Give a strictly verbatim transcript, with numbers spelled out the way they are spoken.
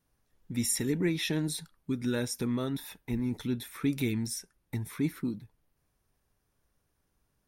These celebrations would last a month and include free games and free food.